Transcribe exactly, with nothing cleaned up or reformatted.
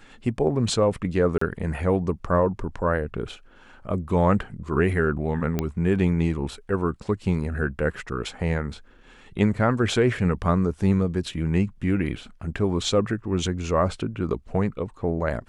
He pulled himself together and held the proud proprietress, a gaunt, gray-haired woman with knitting needles ever clicking in her dexterous hands, in conversation upon the theme of its unique beauties until the subject was exhausted to the point of collapse.